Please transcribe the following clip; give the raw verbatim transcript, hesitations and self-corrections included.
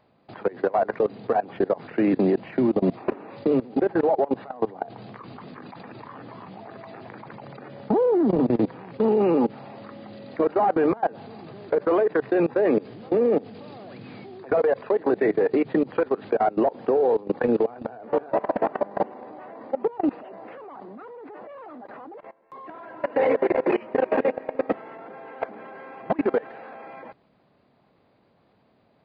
They're like little branches off trees and you chew them. Mm, this is what one sounds like. Mmm, mmm. It'll drive me mad. It's the latest in thing. Mmm. It's got to be a twiglet eater, eating triplets behind locked doors and things like that. For God's sake, come on, man, there's a fair on the common. Wait a bit.